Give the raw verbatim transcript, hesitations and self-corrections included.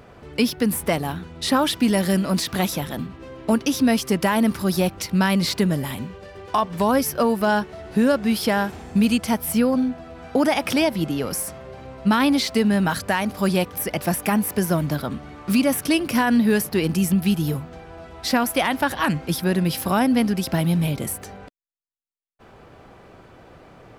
Ich bin Stella, Schauspielerin und Sprecherin. Und ich möchte deinem Projekt meine Stimme leihen. Ob Voice-Over, Hörbücher, Meditationen oder Erklärvideos. Meine Stimme macht dein Projekt zu etwas ganz Besonderem. Wie das klingen kann, hörst du in diesem Video. Schau es dir einfach an. Ich würde mich freuen, wenn du dich bei mir meldest.